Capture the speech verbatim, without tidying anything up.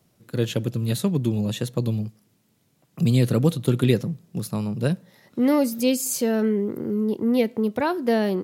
Раньше об этом не особо думал, а сейчас подумал. Меняют работу только летом в основном, да? Ну, здесь э, нет, неправда.